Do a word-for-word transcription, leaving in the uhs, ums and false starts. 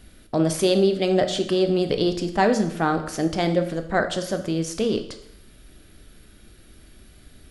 On the same evening that she gave me the eighty thousand francs intended for the purchase of the estate.